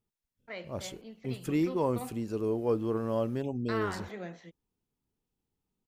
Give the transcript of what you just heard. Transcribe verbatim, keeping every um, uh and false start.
Ah, Rete, sì. in In frigo, frigo o in tutto? freezer, dove vuoi, durano almeno un Ah, in mese. frigo, in fri